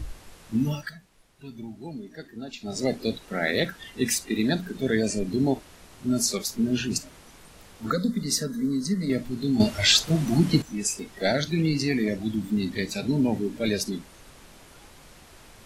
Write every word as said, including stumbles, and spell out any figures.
Ну а как по-другому и как иначе назвать тот проект, эксперимент, который я задумал над собственной жизнью? В году пятьдесят две недели я подумал, а что будет, если каждую неделю я буду внедрять одну новую полезную